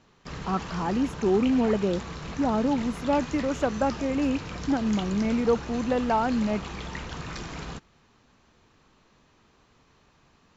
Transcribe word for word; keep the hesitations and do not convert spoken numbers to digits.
ಆ ಖಾಲಿ store room ಒಳಗೆ ಯಾರೋ ಉಸಿರಾಡ್ತಿರೋ ಶಬ್ದ ಕೇಳಿ ನನ್ನ ಮೈ ಮೇಲಿರೋ ಕೂದಲೆಲ್ಲ ನೆಟ್